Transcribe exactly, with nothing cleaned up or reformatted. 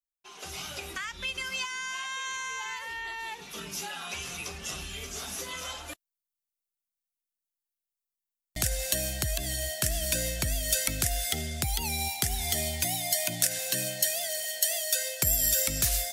Happy New